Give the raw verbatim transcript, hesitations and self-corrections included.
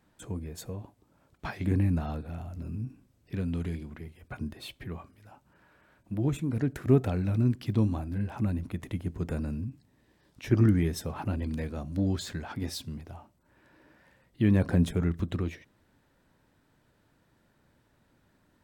속에서 발견해 나아가는 이런 노력이 우리에게 반드시 필요합니다. 무엇인가를 들어달라는 기도만을 하나님께 드리기보다는 주를 위해서 하나님 내가 무엇을 하겠습니다. 연약한 저를 붙들어 주시옵소서.